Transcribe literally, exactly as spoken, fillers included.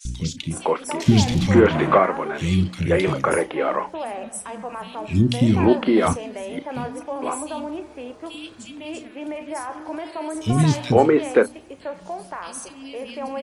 Koski, Kyösti Karvonen ja Ilkka Rekiaro. Lukija Omistettu